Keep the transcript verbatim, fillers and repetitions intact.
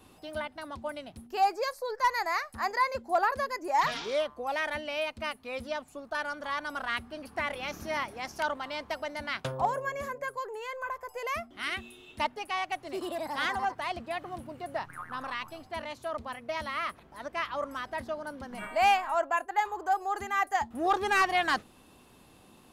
ತಿಂಗಳಾಟ್ನಾಗ ಮಕ್ಕೊಂಡಿನಿ. KGF ಸುಲ್ತಾನನ ಅಂದ್ರ ನೀ ಕೋಲಾರದಾಗದ್ಯಾ? ಏ ಕೋಲಾರಲ್ಲೇ ಅಕ್ಕ. ಕೆಜಿಎಫ್ ಸುಲ್ತಾನ್ ಅಂದ್ರ ನಮ್ಮ ರಾಕಿಂಗ್ ಸ್ಟಾರ್ ಯಶ್ ಯಶ್ ಅವ್ರ ಮನೆ ಅಂತ ಬಂದನ. ಅವ್ರ ಮನೆ ಹಂತಕ್ ಹೋಗಿ ನೀ ಏನ್ ಮಾಡಕತ್ತಿಲ್ಲ? ಹಾ ಕತ್ತಿ ಕಾಯಕತ್ತೀನಿ. ಕಾಣವಲ್ತಾ ಇಲ್ಲಿ ಗೇಟ್ ಮುಂದೆ ಕುಂತಿದ್ದ. ನಮ್ಮ ರಾಕಿಂಗ್ ಸ್ಟಾರ್ ಯಶ್ ಅವ್ರ ಬರ್ಡೇ ಅಲ್ಲ, ಅದಕ್ಕ ಅವ್ರನ್ನ ಮಾತಾಡ್ಸೋಗೋಣ ಅಂತ ಬಂದೇನೆ. ಲೇ ಅವ್ರ ಬರ್ತ್ಡೇ ಮುಗ್ದು ಮೂರ್ ದಿನ ಆತ. ಮೂರ್ ದಿನ ಆದ್ರೆ ಏನಾತ್?